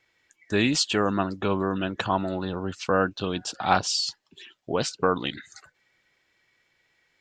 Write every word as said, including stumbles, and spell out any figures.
The East German government commonly referred to it as West Berlin.